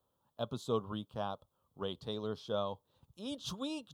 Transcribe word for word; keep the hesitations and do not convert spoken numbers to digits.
episode recap, Ray Taylor Show. Each week,